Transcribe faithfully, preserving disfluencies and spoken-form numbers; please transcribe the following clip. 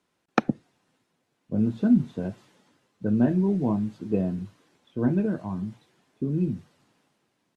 When the sun sets, the men will once again surrender their arms to me.